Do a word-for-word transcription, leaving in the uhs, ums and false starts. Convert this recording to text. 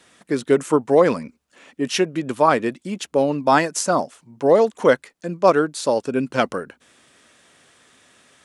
is good for broiling. It should be divided, each bone by itself, broiled quick and buttered, salted, and peppered.